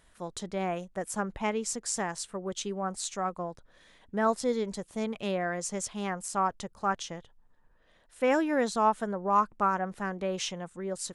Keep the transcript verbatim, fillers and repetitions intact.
today that some petty success for which he once struggled melted into thin air as his hand sought to clutch it. Failure is often the rock-bottom foundation of real success.